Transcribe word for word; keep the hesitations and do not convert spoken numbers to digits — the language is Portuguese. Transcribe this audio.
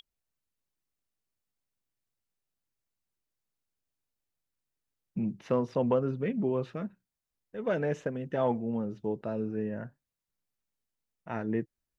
Hum, São, são bandas bem boas, sabe? Evanescence também tem algumas voltadas aí a, a letra.